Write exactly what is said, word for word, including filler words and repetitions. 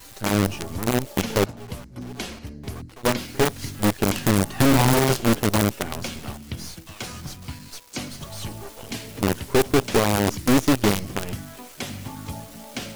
Times your money. But luck picks, you can turn ten dollars into one thousand dollars. With quick withdrawals, easy gameplay,